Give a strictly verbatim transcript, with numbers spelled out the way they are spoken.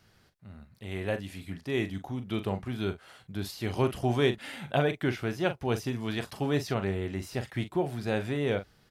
Et la difficulté est du coup d'autant plus de, de s'y retrouver. Avec Que Choisir, pour essayer de vous y retrouver sur les, les circuits courts, vous avez... Euh,